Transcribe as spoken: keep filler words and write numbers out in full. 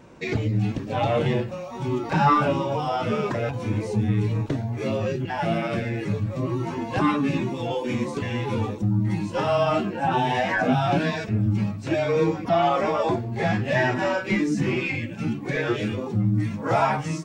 Without it, I don't wanna have to say good night. Not before we say the sunlight running. Tomorrow can never be seen. Will you rock?